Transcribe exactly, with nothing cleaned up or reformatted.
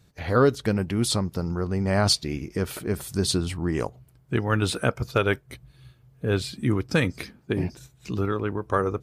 Herod's going to do something really nasty if if this is real. They weren't as apathetic as you would think. They literally were part of the